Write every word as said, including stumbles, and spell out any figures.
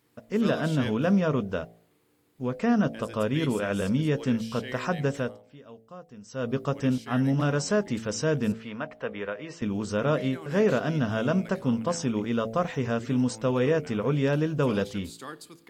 إلا أنه لم يرد. وكانت تقارير إعلامية قد تحدثت في أوقات سابقة عن ممارسات فساد في مكتب رئيس الوزراء، غير أنها لم تكن تصل إلى طرحها في المستويات العليا للدولة.